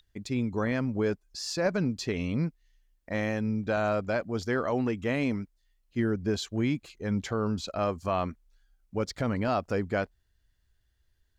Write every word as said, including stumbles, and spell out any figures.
nineteen, Graham with seventeen, and uh, that was their only game here this week in terms of um, what's coming up. They've got